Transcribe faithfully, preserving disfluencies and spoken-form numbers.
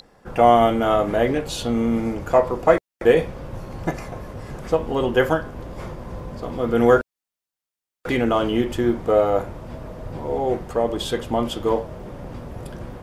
On uh, magnets and copper pipe today. Something a little different. Something I've been working on. Seen it on YouTube uh, oh probably six months ago.